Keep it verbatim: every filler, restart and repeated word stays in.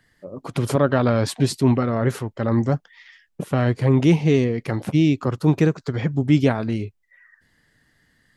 كنت بتفرج على سبيستون بقى لو عارفه الكلام ده. فكان جه كان في كرتون كده كنت بحبه بيجي عليه.